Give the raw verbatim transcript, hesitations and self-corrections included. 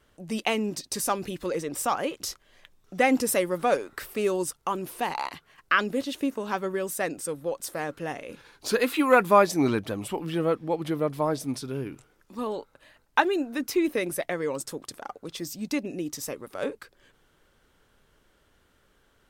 the end to some people is in sight, then to say revoke feels unfair. And British people have a real sense of what's fair play. So if you were advising the Lib Dems, what would you have, what would you have advised them to do? Well, I mean, the two things that everyone's talked about, which is you didn't need to say revoke.